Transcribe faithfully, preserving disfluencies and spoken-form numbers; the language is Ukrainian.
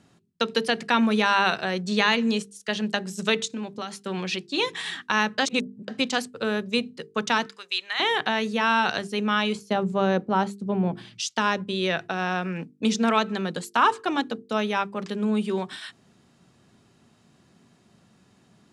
Тобто це така моя діяльність, скажімо так, в звичному пластовому житті. Під час від початку війни я займаюся в пластовому штабі міжнародними доставками, тобто я координую